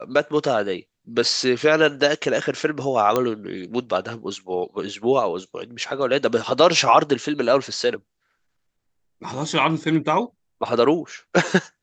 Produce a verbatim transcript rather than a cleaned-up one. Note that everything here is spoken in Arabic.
مات موتة عادية، بس فعلا ده كان اخر فيلم هو عمله، انه يموت بعدها باسبوع باسبوع او اسبوعين، مش حاجه قليله. ده ما حضرش عرض الفيلم الاول في السينما. ما حضرش العرض الفيلم بتاعه. ما حضروش.